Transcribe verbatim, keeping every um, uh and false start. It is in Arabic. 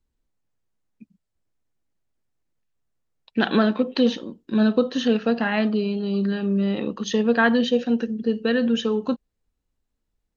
لا، ما انا كنت ش... ما انا كنت شايفاك عادي يعني، لما كنت شايفاك عادي وشايفه انت بتتبرد وش... وكنت